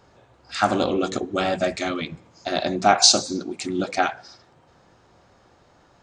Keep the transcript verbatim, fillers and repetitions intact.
have a little look at where they're going. Uh, and that's something that we can look at